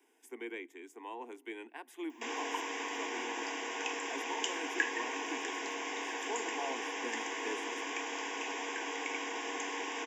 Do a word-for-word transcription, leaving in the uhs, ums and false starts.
Since the mid eighties, the Mall has been an absolute monster. As mall manager Brian Peterson, before the Mall has been in business